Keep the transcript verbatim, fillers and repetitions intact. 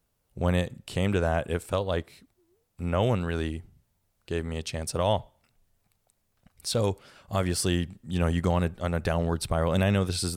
when it came to that, it felt like no one really gave me a chance at all. So obviously, you know, you go on a, on a downward spiral. And I know this is